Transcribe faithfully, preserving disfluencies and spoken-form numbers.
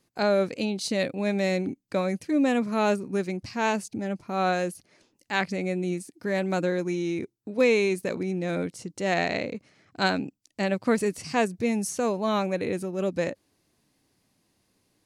of ancient women going through menopause, living past menopause, acting in these grandmotherly ways that we know today. Um, and of course, it has been so long that it is a little bit